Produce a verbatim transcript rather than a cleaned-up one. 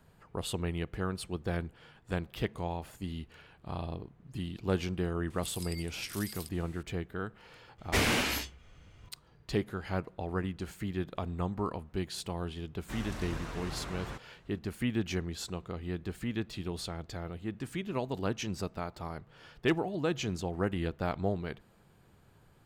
WrestleMania appearance would then then kick off the uh, the legendary WrestleMania streak of The Undertaker. Uh, Taker had already defeated a number of big stars. He had defeated Davey Boy Smith. He had defeated Jimmy Snuka. He had defeated Tito Santana. He had defeated all the legends at that time. They were all legends already at that moment.